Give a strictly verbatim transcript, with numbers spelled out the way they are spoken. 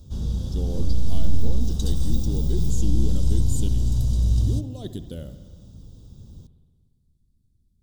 George, I'm going to take you to a big zoo in a big city. You'll like it there.